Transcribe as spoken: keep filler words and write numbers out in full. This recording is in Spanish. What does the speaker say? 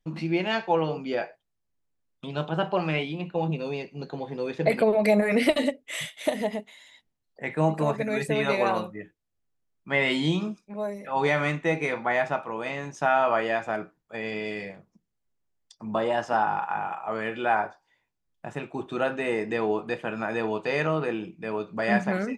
Si vienes a Colombia y no pasas por Medellín, es como si no, vi- como si no hubiese Es venido. como que no, Es como, como como si que no no hubiese hubiese ido a llegado. Colombia. Medellín, Voy- obviamente que vayas a Provenza, vayas al, eh, vayas a, a- a ver las, las esculturas de, de, Bo- de, Fernan- de Botero, del, de, Bo- vayas al Ujú.